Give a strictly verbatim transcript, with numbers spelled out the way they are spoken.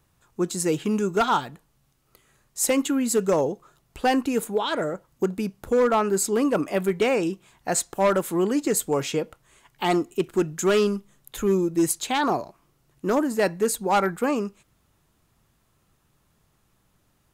which is a Hindu god, centuries ago, plenty of water would be poured on this lingam every day as part of religious worship, and it would drain through this channel. Notice that this water drain